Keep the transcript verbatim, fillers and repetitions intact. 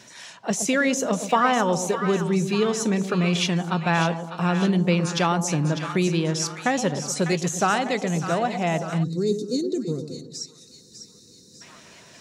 a series of files that would reveal some information about uh, Lyndon Baines Johnson, the previous president. So they decide they're going to go ahead and break into Brookings.